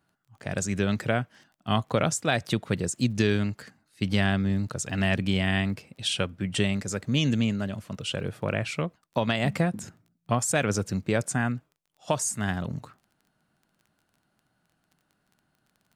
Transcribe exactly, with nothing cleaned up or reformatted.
akár az időnkre, akkor azt látjuk, hogy az időnk, figyelmünk, az energiánk és a büdzsénk, ezek mind-mind nagyon fontos erőforrások, amelyeket a szervezetünk piacán használunk.